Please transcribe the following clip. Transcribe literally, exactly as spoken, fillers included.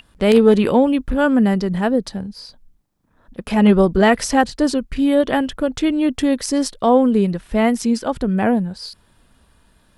They were the only permanent inhabitants. The cannibal blacks had disappeared and continued to exist only in the fancies of the mariners.